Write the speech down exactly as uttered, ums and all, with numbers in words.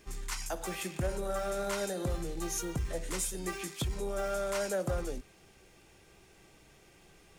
Akushibranwana wameniso, listen me trip mwana vamen.